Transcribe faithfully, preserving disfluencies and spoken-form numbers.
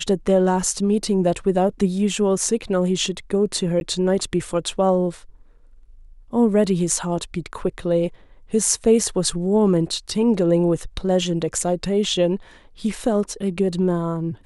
at their last meeting that without the usual signal he should go to her tonight before twelve. Already his heart beat quickly. His face was warm and tingling with pleasant excitation. He felt a good man.